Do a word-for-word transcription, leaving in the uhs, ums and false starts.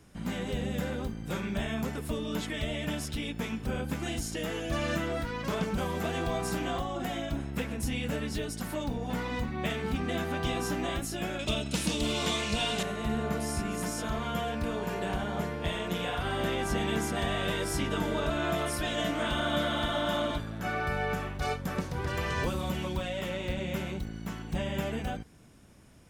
The man with the foolish grin is keeping perfectly still, but nobody wants to know him. They can see that he's just a fool, and he never gives an answer. But the fool on the hill sees the sun going down, and the eyes in his head see the world spinning round. Well, on the way, heading up